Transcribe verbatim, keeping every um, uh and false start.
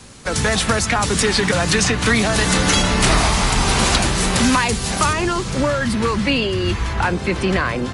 A bench press competition because I just hit three hundred. My final words will be, I'm fifty-nine.